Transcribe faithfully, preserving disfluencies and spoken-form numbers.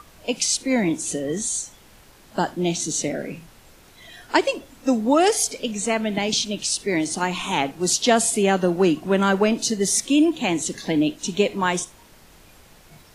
experiences, but necessary. I think the worst examination experience I had was just the other week when I went to the skin cancer clinic to get my